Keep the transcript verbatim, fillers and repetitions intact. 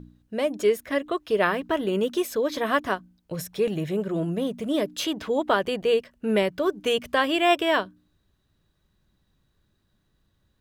मैं जिस घर को किराए पर लेने की सोच रहा था, उसके लिविंग रूम में इतनी अच्छी धूप आती देख मैं तो देखता ही रह गया।